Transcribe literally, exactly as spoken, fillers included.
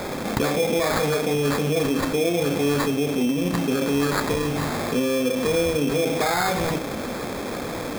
E a população já conhece o gestor, já conhece o grupo político, já conhece quem é, tem vontade